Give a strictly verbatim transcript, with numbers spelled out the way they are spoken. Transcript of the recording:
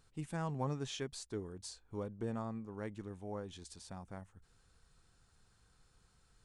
He found one of the ship's stewards who had been on the regular voyages to South Africa.